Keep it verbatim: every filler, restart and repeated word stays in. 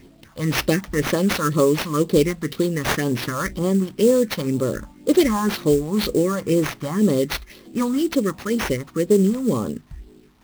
Inspect the sensor hose located between the sensor and the air chamber. If it has holes or is damaged, you'll need to replace it with a new one.